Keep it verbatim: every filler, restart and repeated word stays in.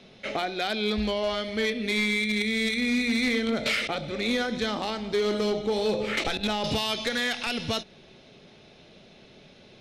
अलल मोमिनीन। दुनिया जहान दे लोगो अल्लाह पाक ने अलबत्ता